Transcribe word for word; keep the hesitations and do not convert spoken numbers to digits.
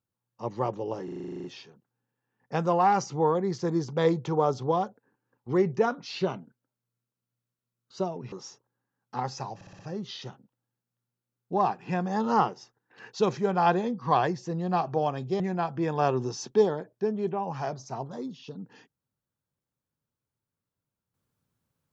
of revelation. And the last word, he said, he's made to us what? Redemption. So here's our salvation. What? Him and us. So if you're not in Christ and you're not born again, you're not being led of the Spirit, then you don't have salvation.